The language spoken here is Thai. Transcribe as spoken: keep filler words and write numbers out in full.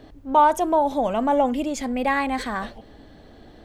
บอสจะโมโหแล้วมาลงที่ดิฉันไม่ได้นะคะ